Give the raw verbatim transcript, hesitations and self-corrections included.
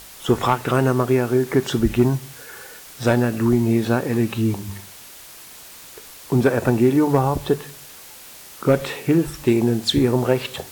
So fragt Rainer Maria Rilke zu Beginn seiner Duineser-Elegien. Unser Evangelium behauptet, Gott hilft denen zu ihrem Recht,